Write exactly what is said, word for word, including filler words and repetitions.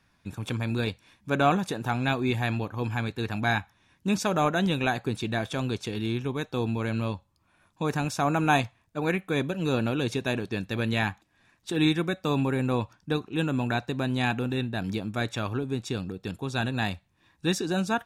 hai không hai không và đó là trận thắng Na Uy hai một hôm hai mươi tư tháng ba, nhưng sau đó đã nhường lại quyền chỉ đạo cho người trợ lý Roberto Moreno. Hồi tháng sáu năm nay, ông Enrique bất ngờ nói lời chia tay đội tuyển Tây Ban Nha. Trợ lý Roberto Moreno được Liên đoàn bóng đá Tây Ban Nha đôn lên đảm nhiệm vai trò huấn luyện viên trưởng đội tuyển quốc gia nước này. Dưới sự dẫn dắt